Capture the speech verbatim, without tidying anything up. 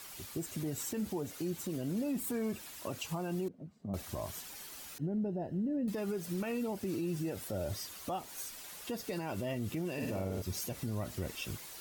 This can be as simple as eating a new food or trying a new exercise class. Remember that new endeavours may not be easy at first, but just getting out there and giving it a go is a step in the right direction.